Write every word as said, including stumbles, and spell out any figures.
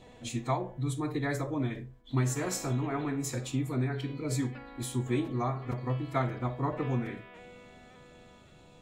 digital dos materiais da Bonéria. Mas essa não é uma iniciativa, né, aqui do Brasil. Isso vem lá da própria Itália, da própria Bonéria.